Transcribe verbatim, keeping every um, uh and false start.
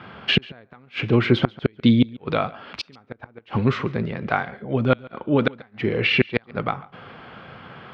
是在当时都是算最第一流的，起码在它的成熟的年代，我的我的感觉是这样的吧。